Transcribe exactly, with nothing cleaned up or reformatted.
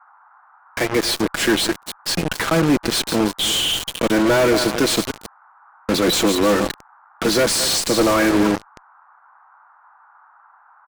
I guess lectures, it seems kindly disposed, but in matters of discipline, as I soon learned, possessed of an iron will.